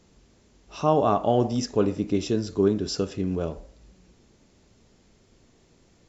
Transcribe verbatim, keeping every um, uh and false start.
how are all these qualifications going to serve him well